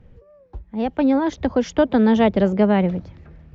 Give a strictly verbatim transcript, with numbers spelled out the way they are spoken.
а я поняла что хоть что-то нажать разговаривать